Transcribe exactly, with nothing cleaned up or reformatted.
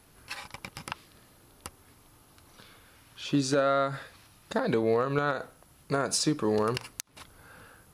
She's uh, kind of warm, not not super warm.